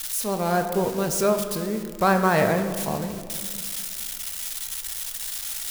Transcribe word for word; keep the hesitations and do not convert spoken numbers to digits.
It's what I have brought myself to by my own folly.